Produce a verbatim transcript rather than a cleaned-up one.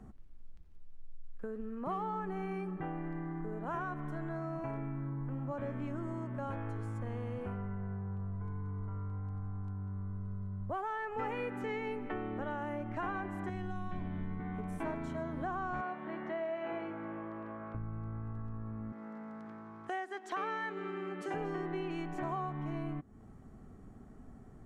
Good morning, good afternoon, and what have you got to say? Well, I'm waiting, but I can't stay long. It's such a lovely day. There's a time to be talking.